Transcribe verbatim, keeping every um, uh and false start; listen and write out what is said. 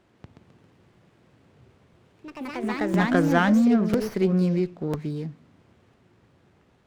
Наказание в средневековье.